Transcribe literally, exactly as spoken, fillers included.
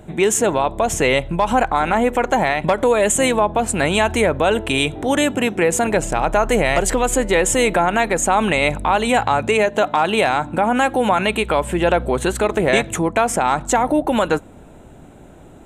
Bill से वापस से बाहर आना ही पड़ता है, बट वो ऐसे ही वापस नहीं आती है बल्कि पूरे प्रिपरेशन के साथ आती है। और इसके बाद से जैसे ही गाना के सामने आलिया आती है तो आलिया गाना को मारने की काफी ज्यादा कोशिश करती है, एक छोटा सा चाकू की मदद